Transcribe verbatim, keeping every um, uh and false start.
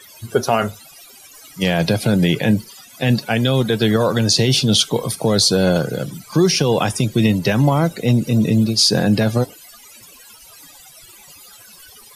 the time. Yeah, definitely. And and I know that your organization is, of course, uh, crucial, I think, within Denmark in, in, in this endeavor.